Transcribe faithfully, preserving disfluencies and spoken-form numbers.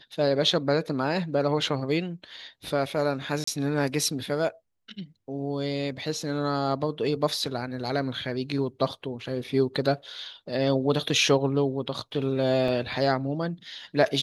فيا باشا بدأت معاه بقى له شهرين. ففعلا حاسس ان انا جسمي فرق، وبحس ان انا برضه ايه بفصل عن العالم الخارجي والضغط ومش عارف ايه وكده. آه، وضغط الشغل وضغط ال- الحياة عموما. لا،